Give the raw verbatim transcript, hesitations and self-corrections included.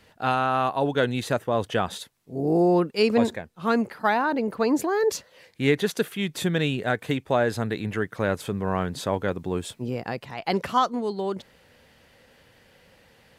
Uh, I will go New South Wales just. Or even home crowd in Queensland? Yeah, just a few too many uh, key players under injury clouds for the Maroons, so I'll go the Blues. Yeah, okay. And Carlton will launch...